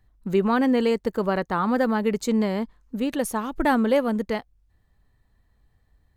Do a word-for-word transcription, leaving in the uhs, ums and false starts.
விமான நிலையத்துக்கு வர தாமதமாகிடுச்சுன்னு வீட்ல சாப்பிடாமலே வந்துட்டேன்.